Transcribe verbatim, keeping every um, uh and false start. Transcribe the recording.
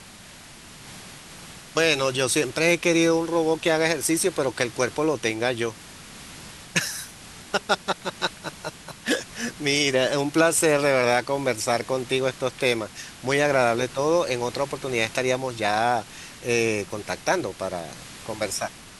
Bueno, yo siempre he querido un robot que haga ejercicio, pero que el cuerpo lo tenga yo. Mira, es un placer de verdad conversar contigo estos temas. Muy agradable todo. En otra oportunidad estaríamos ya eh, contactando para conversar.